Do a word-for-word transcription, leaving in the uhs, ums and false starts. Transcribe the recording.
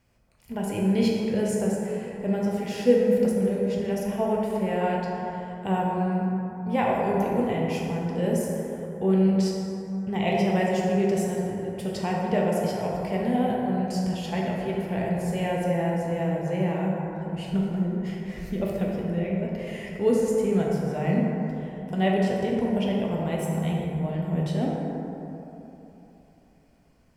Was eben nicht gut ist, dass wenn man so viel schimpft, dass man irgendwie schnell aus der Haut fährt, ähm, ja auch irgendwie unentspannt ist. Und na, ehrlicherweise spiegelt das dann total wider, was ich auch kenne. Und das scheint auf jeden Fall ein sehr, sehr, sehr, sehr, habe ich nochmal, wie oft habe ich denn sehr gesagt, großes Thema zu sein. Von daher würde ich auf den Punkt wahrscheinlich auch am meisten eingehen wollen heute.